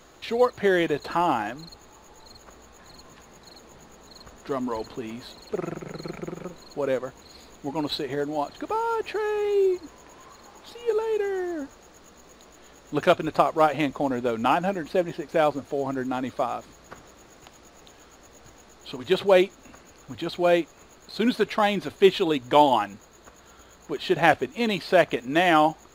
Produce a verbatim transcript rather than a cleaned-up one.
short period of time, drum roll please, whatever, we're going to sit here and watch. Goodbye, train. See you later. Look up in the top right hand corner though, nine hundred seventy-six thousand four hundred ninety-five. So we just wait. We just wait. As soon as the train's officially gone, which should happen any second now,